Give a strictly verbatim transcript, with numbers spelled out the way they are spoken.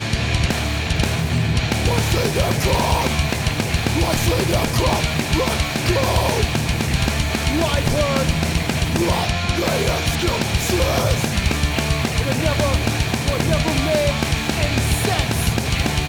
Watching them come, watching them come, let go. Life hurt, what the excuses? It never, will never make any sense.